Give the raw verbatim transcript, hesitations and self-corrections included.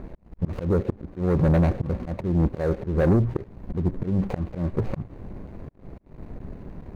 в согласии с сегодня на нашем рассмотрении проект резолюции будет принят консенсусом.